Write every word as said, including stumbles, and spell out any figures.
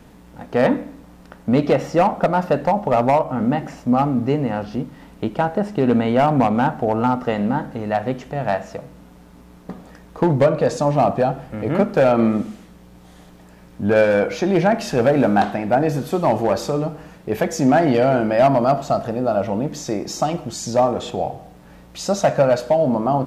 OK? Mes questions, comment fait-on pour avoir un maximum d'énergie et quand est-ce que le meilleur moment pour l'entraînement et la récupération? Cool, bonne question, Jean-Pierre. Mm-hmm. Écoute, euh, le, chez les gens qui se réveillent le matin, dans les études, on voit ça, là, effectivement, il y a un meilleur moment pour s'entraîner dans la journée, puis c'est cinq ou six heures le soir. Puis ça, ça correspond au moment où